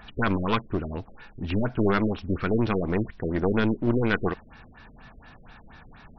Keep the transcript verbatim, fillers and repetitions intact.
sistema electoral ja trobem els diferents elements que li donen una naturalesa